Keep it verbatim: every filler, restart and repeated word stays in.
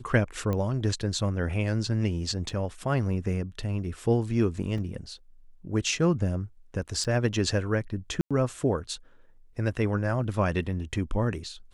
crept for a long distance on their hands and knees until finally they obtained a full view of the Indians, which showed them that the savages had erected two rough forts and that they were now divided into two parties.